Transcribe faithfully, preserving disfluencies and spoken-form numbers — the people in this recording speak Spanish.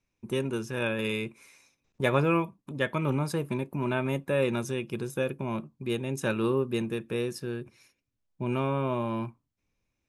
¿entiendes? O sea, eh, ya cuando uno, ya cuando uno se define como una meta de, no sé, quiero estar como bien en salud, bien de peso, uno